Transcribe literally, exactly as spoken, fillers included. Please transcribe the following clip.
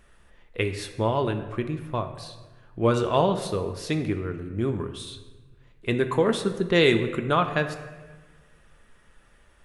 A small and pretty fox was also singularly numerous. In the course of the day we could not have